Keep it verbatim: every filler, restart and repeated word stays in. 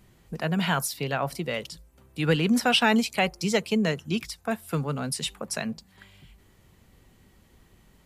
mit einem Herzfehler auf die Welt. Die Überlebenswahrscheinlichkeit dieser Kinder liegt bei fünfundneunzig Prozent.